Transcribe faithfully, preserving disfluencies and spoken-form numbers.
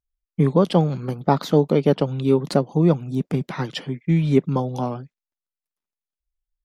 如果仲唔明白數據嘅重要，就好容易被排除於業務外